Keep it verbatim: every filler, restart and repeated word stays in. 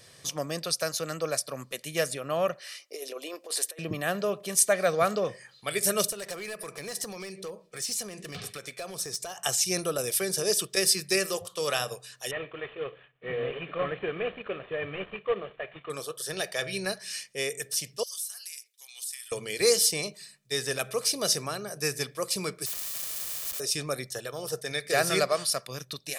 estos momentos están sonando las trompetillas de honor, el Olimpo se está iluminando. ¿Quién se está graduando? Maritza no está en la cabina porque en este momento, precisamente mientras platicamos, está haciendo la defensa de su tesis de doctorado allá en el Colegio, eh, México. El Colegio de México, en la Ciudad de México. No está aquí con nosotros en la cabina. Eh, si todo sale como se lo merece, desde la próxima semana, desde el próximo episodio, decir Maritza, le vamos a tener que ya decir, no la vamos a poder tutear.